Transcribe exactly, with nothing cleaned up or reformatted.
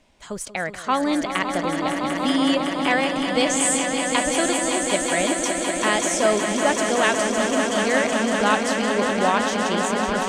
Host Eric Holland at W F V. Eric, this episode is a little different. Uh, so you got to go out to the theater and you got to watch Jason perform.